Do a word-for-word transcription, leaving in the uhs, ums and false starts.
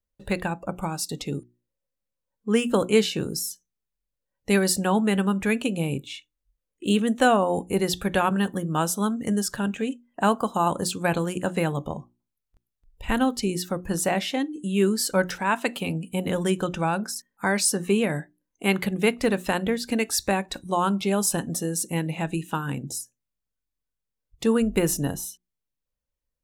pick up a prostitute. Legal issues. There is no minimum drinking age. Even though it is predominantly Muslim in this country, alcohol is readily available. Penalties for possession, use, or trafficking in illegal drugs are severe, and convicted offenders can expect long jail sentences and heavy fines. Doing business.